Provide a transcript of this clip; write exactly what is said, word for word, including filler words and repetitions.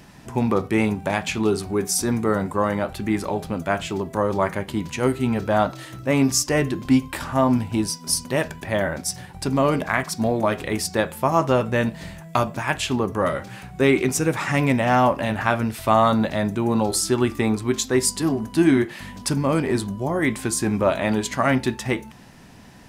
Pumbaa being bachelors with Simba and growing up to be his ultimate bachelor bro like I keep joking about, they instead become his step-parents. Timon acts more like a stepfather than a bachelor bro. They, instead of hanging out and having fun and doing all silly things, which they still do, Timon is worried for Simba and is trying to take